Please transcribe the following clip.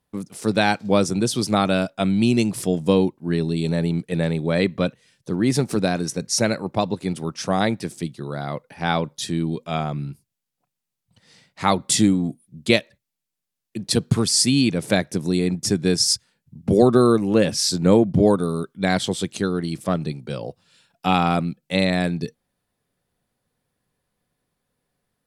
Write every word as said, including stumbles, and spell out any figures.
for that was, and this was not a, a meaningful vote really in any in any way, but the reason for that is that Senate Republicans were trying to figure out how to um, how to get to proceed effectively into this borderless, no border national security funding bill, um, and